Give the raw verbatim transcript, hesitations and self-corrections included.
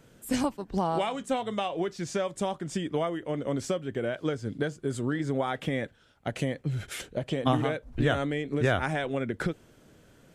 Self-applause. While we talking about what yourself talking to you, while we on on the subject of that, listen, that's is a reason why I can't I can't I can't uh-huh. do that. You yeah. know what I mean? Listen, yeah. I had one of the cook